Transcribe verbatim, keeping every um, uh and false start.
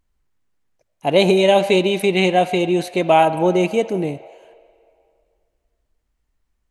अरे हेरा फेरी, फिर हेरा फेरी, उसके बाद वो देखी है तूने?